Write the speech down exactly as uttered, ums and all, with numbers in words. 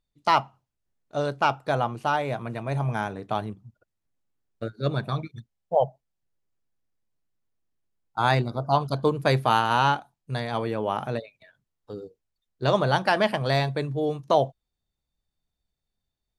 ตับเออตับกับลำไส้อ่ะมันยังไม่ทำงานเลยตอนที่เออก็เหมือนต้องอยู่ในระบบใช่แล้วก็ต้องกระตุ้นไฟฟ้าในอวัยวะอะไรอย่างเงี้ยเออแล้วก็เหมือนร่างกายไม่แข็งแรงเป็นภูมิตก